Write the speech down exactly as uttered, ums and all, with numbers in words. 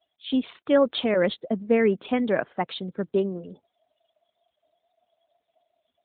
She still cherished a very tender affection for Bingley.